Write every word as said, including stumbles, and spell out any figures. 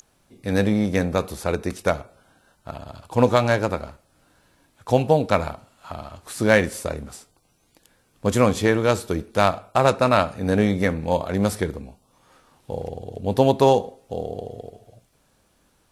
エネルギー源だとされてきたこの考え方が根本から覆りつつあります。もちろんシェールガスといった新たなエネルギー源もありますけれども、もともと